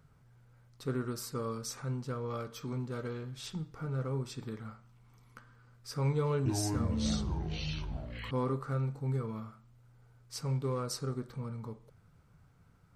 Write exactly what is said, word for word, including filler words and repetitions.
저리로서 산자와 죽은 자를 심판하러 오시리라. 성령을 믿사오며 거룩한 공예와 성도와 서로 교통하는 것